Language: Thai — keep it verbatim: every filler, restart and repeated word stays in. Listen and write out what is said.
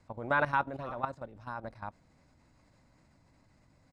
ขอบคุณมากนะครับเดินทางกลับบ้านสวัสดิภาพนะครับ